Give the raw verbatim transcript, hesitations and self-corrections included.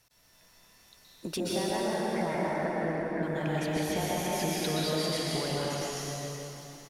Llegada a la casa con las pesadas y suntuosas espuelas.